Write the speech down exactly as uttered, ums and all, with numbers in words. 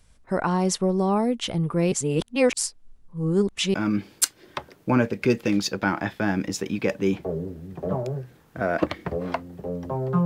Her eyes were large and grazy. Um, one of the good things about F M is that you get the... Uh,